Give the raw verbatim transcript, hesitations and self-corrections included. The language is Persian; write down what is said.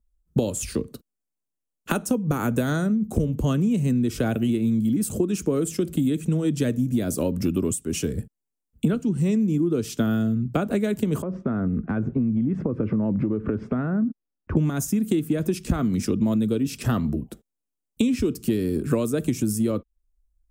باز شد. حتی بعداً کمپانی هند شرقی انگلیس خودش باعث شد که یک نوع جدیدی از آبجو درست بشه. اینا تو هند نیرو داشتن، بعد اگر که میخواستن از انگلیس واسهشون آبجو بفرستن، تو مسیر کیفیتش کم میشد، ماندگاریش کم بود. این شد که رازکشو زیاد